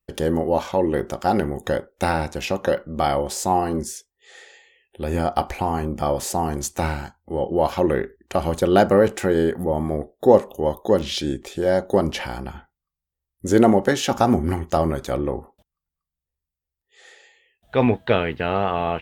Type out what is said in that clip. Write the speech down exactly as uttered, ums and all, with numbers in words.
cái mộtว่าเขาเลยแต่การเนี่ยมันเกิดตาจะชอบเกิด bioscience แล้วจะ applying bioscience ตาว่าว่าเขาเลยถ้าเขาจะ laboratory ว่ามันกวดว่ากวดจีเทียกวนชานะจีน่ะมันเป็นชอบการมุมน้องเต้าหน่อยจะรู้ก็มันเกิดจะ